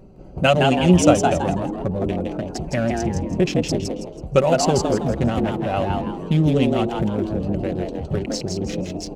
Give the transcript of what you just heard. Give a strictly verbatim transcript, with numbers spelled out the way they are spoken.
not only inside government, promoting transparency and efficiency, but also for economic value, fueling entrepreneurs and innovators to create solutions